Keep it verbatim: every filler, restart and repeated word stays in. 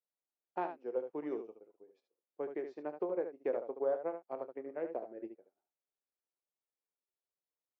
Angelo è furioso per questo, poiché il senatore ha dichiarato guerra alla criminalità americana.